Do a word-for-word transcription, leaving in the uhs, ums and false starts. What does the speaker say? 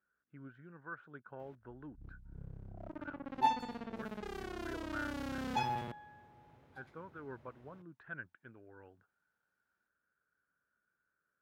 He was universally called the Loot. As though there were but one lieutenant in the world.